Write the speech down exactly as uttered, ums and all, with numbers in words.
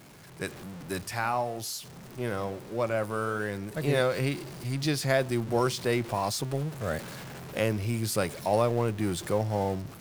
the, the towels, you know, whatever. And, okay. you know, he, he just had the worst day possible. Right. And he's like, all I want to do is go home,